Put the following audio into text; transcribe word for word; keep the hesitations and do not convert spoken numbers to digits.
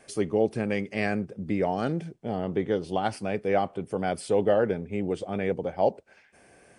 goaltending and beyond, uh, because last night they opted for Matt Sogard and he was unable to help.